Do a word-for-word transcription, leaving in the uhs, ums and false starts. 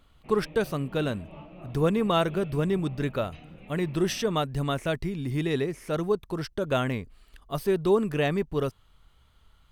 उत्कृष्ट संकलन, ध्वनिमार्ग ध्वनिमुद्रिका आणि दृश्य माध्यमासाठी लिहिलेले सर्वोत्कृष्ट गाणे असे दोन ग्रॅमी पुरस्कार